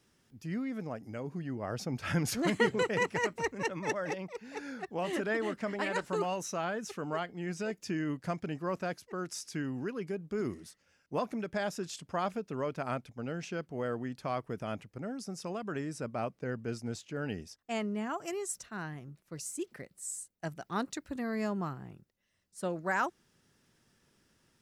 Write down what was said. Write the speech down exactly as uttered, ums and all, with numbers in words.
Do you even like know who you are sometimes when you wake up in the morning? Well, today we're coming at it from all sides, from rock music to company growth experts to really good booze. Welcome to Passage to Profit, the road to entrepreneurship, where we talk with entrepreneurs and celebrities about their business journeys. And now it is time for Secrets of the Entrepreneurial Mind. So, Ralph?